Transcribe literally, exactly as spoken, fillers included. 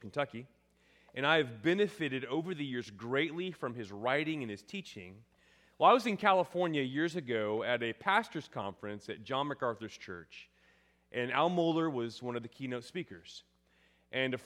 Kentucky, and I have benefited over the years greatly from his writing and his teaching. Well, I was in California years ago at a pastor's conference at John MacArthur's church, and Al Mohler was one of the keynote speakers. And